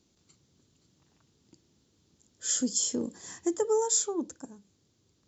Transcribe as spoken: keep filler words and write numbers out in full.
шучу это была шутка